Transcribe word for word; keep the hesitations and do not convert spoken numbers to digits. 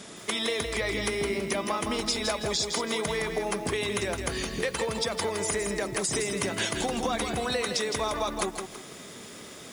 Ilepya ilenda mamichila pushkuni webo mpenda ekonja konsenda kusenda kumbali ulenje baba ku